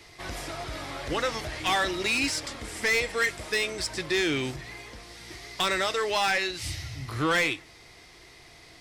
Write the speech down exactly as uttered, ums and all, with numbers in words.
One of our least favorite things to do on an otherwise great